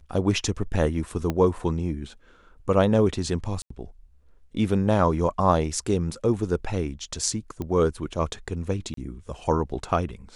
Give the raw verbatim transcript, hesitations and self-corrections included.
I wish to prepare you for the woeful news, but I know it is impossible. Even now your eye skims over the page to seek the words which are to convey to you the horrible tidings.